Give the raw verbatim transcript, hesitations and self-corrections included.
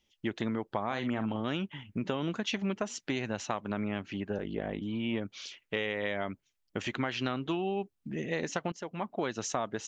E eu tenho meu pai, minha mãe, então eu nunca tive muitas perdas, sabe, na minha vida. E aí, é, eu fico imaginando, é, se acontecer alguma coisa, sabe?